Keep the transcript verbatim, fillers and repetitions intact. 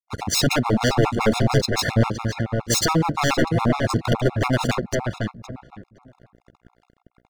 The considerable number of versions of the standard pattern has a public benefit benefit.